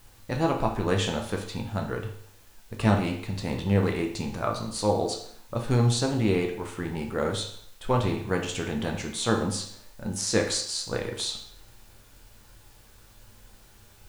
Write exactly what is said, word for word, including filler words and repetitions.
It had a population of fifteen hundred. The county contained nearly eighteen thousand souls, of whom seventy-eight were free Negroes, twenty registered indentured servants, and six slaves.